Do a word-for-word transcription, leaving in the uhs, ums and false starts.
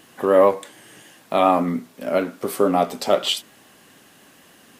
grow. Um, I'd prefer not to touch